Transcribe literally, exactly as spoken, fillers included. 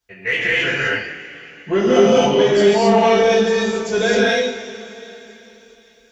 Remember, it's more than it is today.